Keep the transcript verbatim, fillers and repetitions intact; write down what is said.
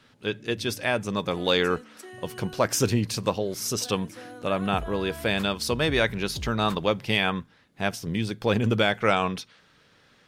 It, it just adds another layer of complexity to the whole system that I'm not really a fan of. So maybe I can just turn on the webcam, have some music playing in the background,